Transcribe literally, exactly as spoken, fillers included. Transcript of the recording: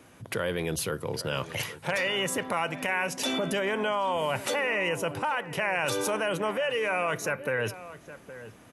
driving in circles now. Hey, it's a podcast. What do you know? Hey, it's a podcast. So there's no video, except there is.